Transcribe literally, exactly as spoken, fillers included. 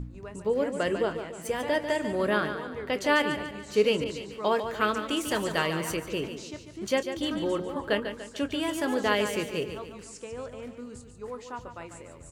Bore Barua ज्यादातर मोरान, कचारी, चिरिंग और खामती समुदायों से थे, जबकि बोरफुकन चुटिया समुदाय से थे।